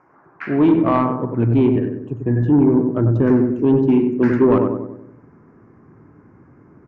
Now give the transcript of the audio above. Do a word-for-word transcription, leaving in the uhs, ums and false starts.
We are obligated to continue until twenty twenty-one.